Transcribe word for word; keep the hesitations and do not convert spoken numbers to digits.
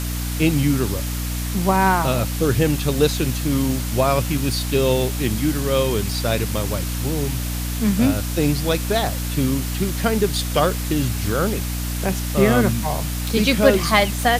in utero. Wow. Uh, for him to listen to while he was still in utero inside of my wife's womb. Mm-hmm. Uh, things like that to to kind of start his journey. That's beautiful. Um, Did you put headsets